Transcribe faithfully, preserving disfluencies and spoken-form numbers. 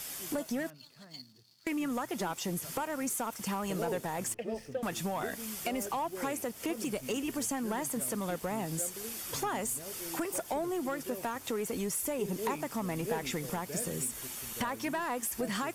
like your premium luggage options, buttery soft Italian leather bags, and so much more. And is all priced at fifty to eighty percent less than similar brands. Plus, Quince only works with factories that use safe and ethical manufacturing practices. Pack your bags with high